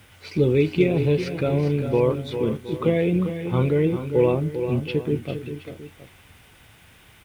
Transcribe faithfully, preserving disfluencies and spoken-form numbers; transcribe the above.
Slovakia has common borders with Ukraine, Hungary, Poland and Czech Republic.